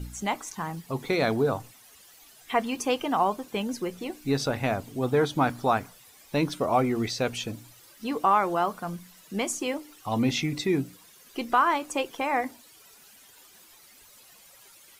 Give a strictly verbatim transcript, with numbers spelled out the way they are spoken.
It's next time. Okay, I will. Have you taken all the things with you? Yes, I have. Well, there's my flight. Thanks for all your reception. You are welcome. Miss you. I'll miss you too. Goodbye. Take care.